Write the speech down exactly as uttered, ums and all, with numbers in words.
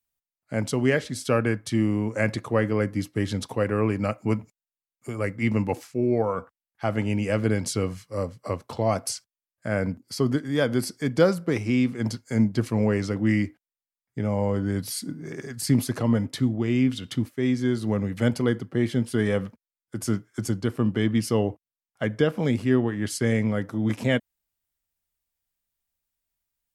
And so we actually started to anticoagulate these patients quite early, not with like even before having any evidence of of, of clots. And so, th- yeah, this it does behave in in different ways. Like we, you know, it's it seems to come in two waves or two phases when we ventilate the patient. So you have it's a it's a different baby. So I definitely hear what you're saying. Like we can't